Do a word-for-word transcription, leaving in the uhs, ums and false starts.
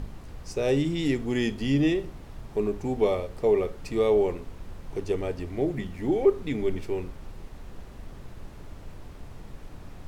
sa yi e gure diine hono Touba Kaolack Tiwawon ko jamaji mawɗi joɗɗi goni toon